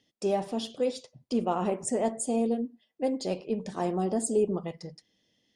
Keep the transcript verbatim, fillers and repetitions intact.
Der verspricht, die Wahrheit zu erzählen, wenn Jack ihm dreimal das Leben rettet.